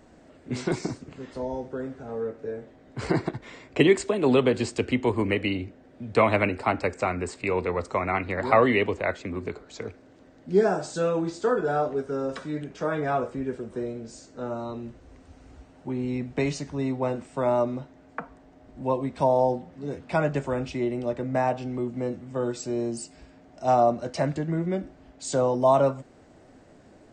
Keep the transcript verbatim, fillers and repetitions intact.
It's, it's all brain power up there. Can you explain a little bit just to people who maybe don't have any context on this field or what's going on here? Yeah. How are you able to actually move the cursor? Yeah, so we started out with a few, trying out a few different things. Um, we basically went from what we call uh, kind of differentiating, like imagined movement versus um, attempted movement. So a lot of